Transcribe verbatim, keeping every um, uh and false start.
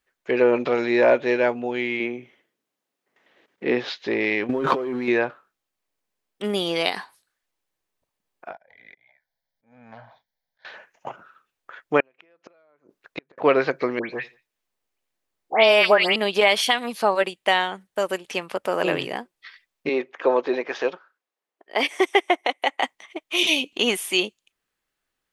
pero en realidad era muy, este, muy cohibida. Ni idea. Ay, no. Bueno, ¿qué otra que te acuerdas actualmente? Eh, bueno, Inuyasha, mi favorita todo el tiempo, toda la vida. ¿Y cómo tiene que ser? Y sí.